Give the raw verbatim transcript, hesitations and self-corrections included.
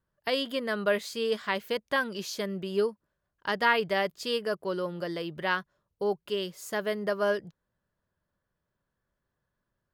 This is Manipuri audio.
ꯑꯩꯒꯤ ꯅꯝꯕꯔꯁꯤ ꯍꯥꯏꯐꯦꯠꯇꯪ ꯏꯁꯟꯕꯤꯌꯨ, ꯑꯗꯥꯏꯗ ꯆꯦꯒ ꯀꯣꯂꯣꯝꯒ ꯂꯩꯕ꯭ꯔꯥ? Okay seven double